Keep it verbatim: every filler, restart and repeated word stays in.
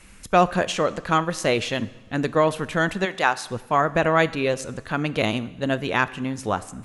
Spell cut short the conversation, and the girls returned to their desks with far better ideas of the coming game than of the afternoon's lessons.